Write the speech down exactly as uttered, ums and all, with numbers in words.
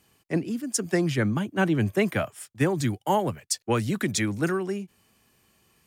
and even some things you might not even think of. They'll do all of it, while you can do literally